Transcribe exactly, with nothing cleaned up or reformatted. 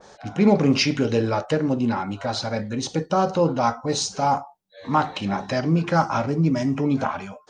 Il primo principio della termodinamica sarebbe rispettato da questa macchina termica a rendimento unitario.